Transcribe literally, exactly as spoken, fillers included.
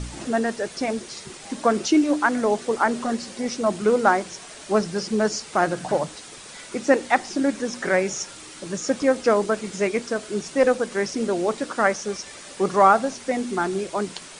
minute attempt to continue unlawful, unconstitutional blue lights was dismissed by the court. It's an absolute disgrace that the City of Joburg executive, instead of addressing the water crisis, would rather spend money on